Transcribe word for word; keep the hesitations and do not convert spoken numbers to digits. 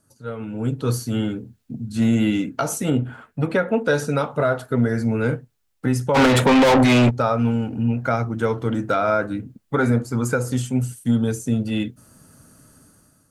Mostra muito assim de assim do que acontece na prática mesmo, né? Principalmente quando alguém está num, num cargo de autoridade. Por exemplo, se você assiste um filme assim de